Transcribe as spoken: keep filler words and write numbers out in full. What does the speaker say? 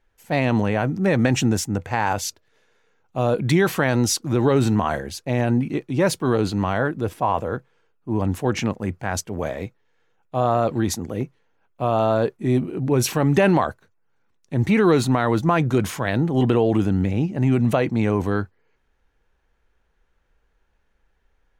family. I may have mentioned this in the past. Uh, dear friends, the Rosenmeyers, and Jesper Rosenmeyer, the father, who unfortunately passed away uh, recently, uh, was from Denmark. And Peter Rosenmeyer was my good friend, a little bit older than me, and he would invite me over